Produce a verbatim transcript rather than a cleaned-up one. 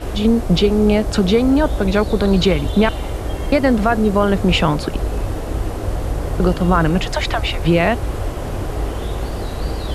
dziennie, codziennie od poniedziałku do niedzieli. Miał jeden, dwa dni wolne w miesiącu. Przygotowanym, znaczy coś tam się wie,